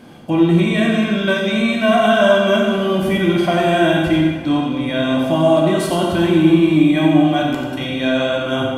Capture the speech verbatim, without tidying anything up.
قل هي للذين آمنوا في الحياة الدنيا خالصة يوم القيامة